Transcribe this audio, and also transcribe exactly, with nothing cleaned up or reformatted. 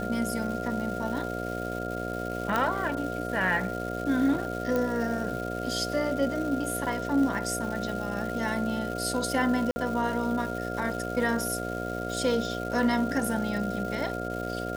Magnezyum, vitamin falan. Aa, ne güzel. Hı hı. Ee, işte dedim bir sayfa mı açsam acaba? Yani sosyal medyada var olmak artık biraz şey önem kazanıyor gibi.